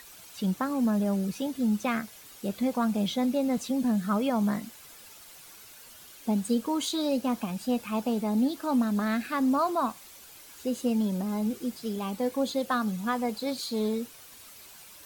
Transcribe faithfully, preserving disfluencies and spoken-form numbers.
请帮我们留五星评价，也推广给身边的亲朋好友们。本集故事要感谢台北的 Nico 妈妈和 Momo， 谢谢你们一直以来对故事爆米花的支持。